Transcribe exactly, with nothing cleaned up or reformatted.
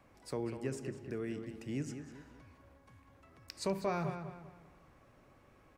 So we'll just keep it the way it is. So far